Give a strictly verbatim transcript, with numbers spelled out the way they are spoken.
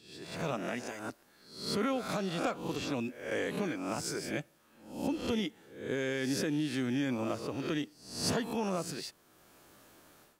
力になりたいな、それを感じた今年の、えー、去年の夏ですね。本当に、えー、にせんにじゅうにねんの夏は本当に最高の夏でした。